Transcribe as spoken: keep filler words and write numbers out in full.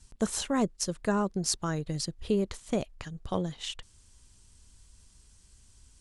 The threads of garden spiders appeared thick and polished.